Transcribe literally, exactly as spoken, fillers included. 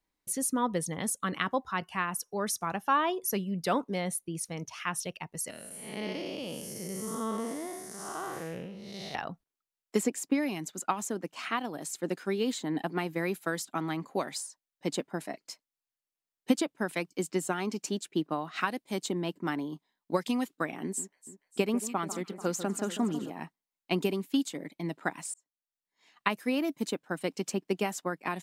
This is Small Business on Apple Podcasts or Spotify, so you don't miss these fantastic episodes. This experience was also the catalyst for the creation of my very first online course, Pitch It Perfect. Pitch It Perfect is designed to teach people how to pitch and make money, working with brands, getting sponsored to post on social media, and getting featured in the press. I created Pitch It Perfect to take the guesswork out of